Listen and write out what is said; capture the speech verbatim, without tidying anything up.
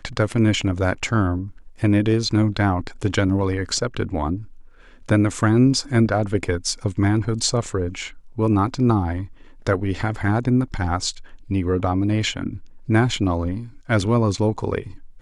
correct definition of that term, and it is no doubt the generally accepted one, then the friends and advocates of manhood suffrage will not deny that we have had in the past Negro domination, nationally as well as locally,